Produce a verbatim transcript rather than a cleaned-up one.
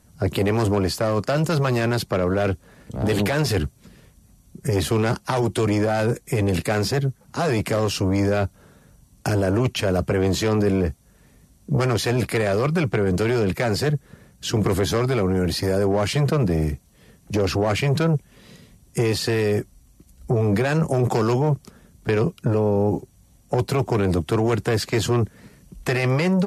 a quien hemos molestado tantas mañanas para hablar Ay. del cáncer. Es una autoridad en el cáncer, ha dedicado su vida a la lucha, a la prevención del... Bueno, es el creador del Preventorio del Cáncer, es un profesor de la Universidad de Washington, de George Washington, es eh, un gran oncólogo, pero lo otro con el doctor Huerta es que es un tremendo